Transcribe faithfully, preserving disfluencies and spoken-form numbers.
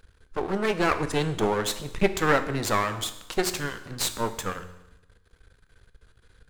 But when they got within doors, he picked her up in his arms, kissed her, and spoke to her.